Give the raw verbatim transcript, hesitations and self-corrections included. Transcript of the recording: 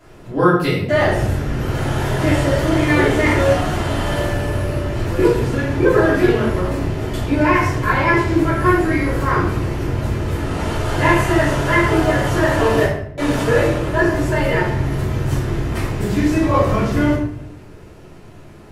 Working. It says. Here's the twenty-nine cents. You heard me. You asked, I asked you what country you're from. That says exactly what it says on it. It doesn't say that. Did you say what country?